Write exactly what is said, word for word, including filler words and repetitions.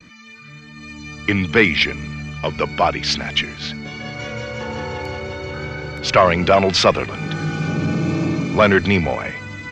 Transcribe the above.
Invasion of the Body Snatchers. Starring Donald Sutherland, Leonard Nimoy,